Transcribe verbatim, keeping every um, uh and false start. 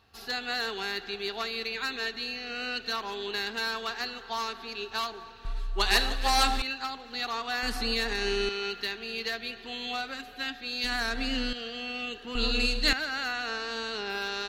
السماوات بغير عمد ترونها وألقى في الأرض وألقى في الأرض رواسي أن تميد بكم وبث فيها من كل دابة